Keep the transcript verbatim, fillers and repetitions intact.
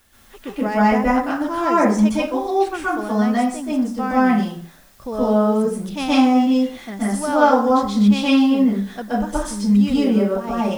I could ride back on the cars and take a whole trunk full of nice things to Barney. Clothes and candy, and a swell watch and chain, and a bustin' beauty of a bike.